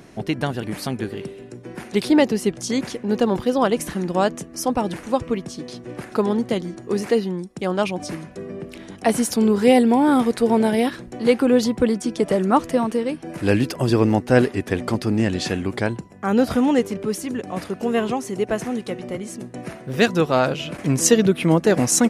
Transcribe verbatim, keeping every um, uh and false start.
monté d'un virgule cinq degré. Les climato-sceptiques, notamment présents à l'extrême droite, s'emparent du pouvoir politique, comme en Italie, aux États-Unis et en Argentine. Assistons-nous réellement à un retour en arrière ? L'écologie politique est-elle morte et enterrée ? La lutte environnementale est-elle cantonnée à l'échelle locale ? Un autre monde est-il possible entre convergence et dépassement du capitalisme ? Vert de rage, une série documentaire en cinq